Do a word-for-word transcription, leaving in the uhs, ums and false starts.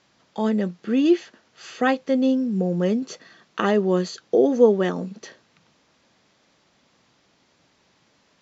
on a brief frightening moment I was overwhelmed